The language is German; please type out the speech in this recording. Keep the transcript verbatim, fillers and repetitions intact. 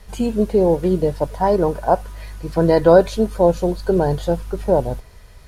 Tiefentheorie der Verteilung ab, die von der Deutschen Forschungsgemeinschaft gefördert